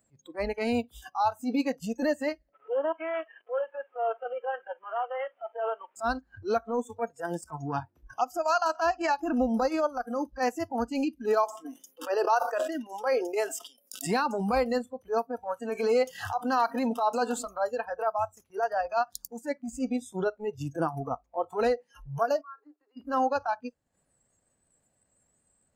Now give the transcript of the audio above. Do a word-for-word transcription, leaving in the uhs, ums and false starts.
तो कहीं ना कहीं आरसीबी के जीतने से दोनों के थोड़े से समीकरण डगमगा गए। सबसे ज्यादा नुकसान लखनऊ सुपर जायंट्स का हुआ है। अब सवाल आता है कि आखिर मुंबई और लखनऊ कैसे पहुंचेंगी प्लेऑफ में। तो पहले बात करते हैं मुंबई इंडियंस की। जी हाँ, मुंबई इंडियंस को प्लेऑफ में पहुंचने के लिए अपना आखिरी मुकाबला जो सनराइजर हैदराबाद से खेला जाएगा उसे किसी भी सूरत में जीतना होगा और थोड़े बड़े मार्जिन से जीतना होगा ताकि